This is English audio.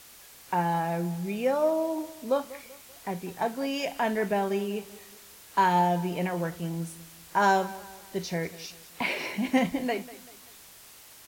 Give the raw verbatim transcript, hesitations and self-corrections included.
a real look at the ugly underbelly of the inner workings of the church. And I